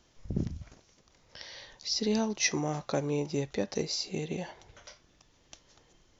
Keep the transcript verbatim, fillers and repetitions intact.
сериал чума комедия пятая серия